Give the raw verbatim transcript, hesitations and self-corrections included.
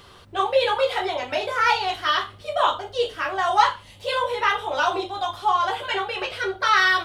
น้องบีน้องบีทำอย่างนั้นไม่ได้ไงคะพี่บอกตั้งกี่ครั้งแล้วว่าที่โรงพยาบาลของเรามีโปรโตคอลแล้วทำไมน้องบีไม่ทำตาม